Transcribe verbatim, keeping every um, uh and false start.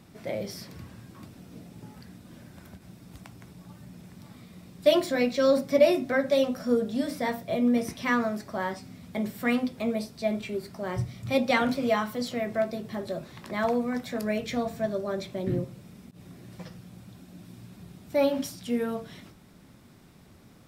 days. Thanks, Rachel. Today's birthday include Yusuf in Miss Callan's class and Frank in Miss Gentry's class. Head down to the office for your birthday pencil. Now over to Rachel for the lunch menu. Thanks, Drew.